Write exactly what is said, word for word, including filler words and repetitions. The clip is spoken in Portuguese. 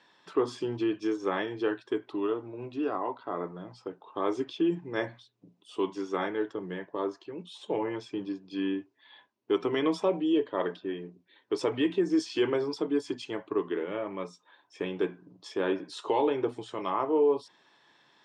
Assim, de design, de arquitetura mundial, cara, né, é quase que, né, sou designer também, é quase que um sonho, assim, de de eu também não sabia, cara, que eu sabia que existia, mas não sabia se tinha programas, se ainda se a escola ainda funcionava ou